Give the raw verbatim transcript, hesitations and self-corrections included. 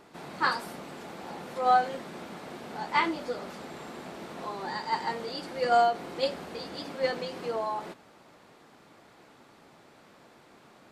path from uh, antidote, uh, and it will make it will make your